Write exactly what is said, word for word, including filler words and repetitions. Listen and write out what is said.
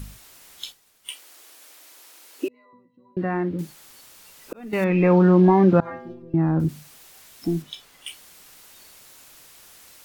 Ndandi ɗo nder lewru maundu ha duniyaru.